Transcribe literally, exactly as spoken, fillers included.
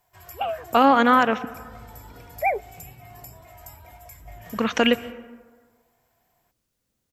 اه انا اعرف. ممكن اختار لك